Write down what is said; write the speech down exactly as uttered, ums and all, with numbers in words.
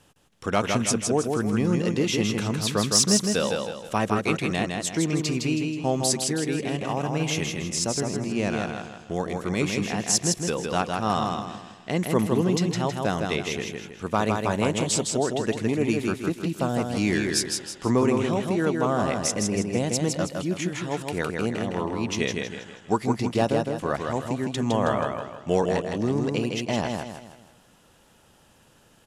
Production support for Noon Edition comes from Smithville, fiber internet, streaming T V, home security, and automation in southern Indiana. More information at smithville dot com. And from Bloomington Health Foundation, providing financial support to the community for fifty-five years, promoting healthier lives and the advancement of future health care in our region, working together for a healthier tomorrow. More at bloom H F.